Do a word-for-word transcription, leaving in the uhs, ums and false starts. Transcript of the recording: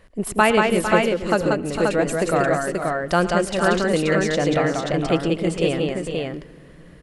In spite of his repugnance to address the guards, Dantes turned to the nearest gendarme and taking his hand,